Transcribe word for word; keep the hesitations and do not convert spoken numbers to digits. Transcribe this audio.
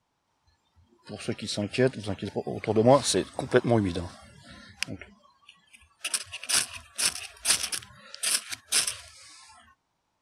Pour ceux qui s'inquiètent, vous inquiétez pas, autour de moi, c'est complètement humide. Hein. Donc,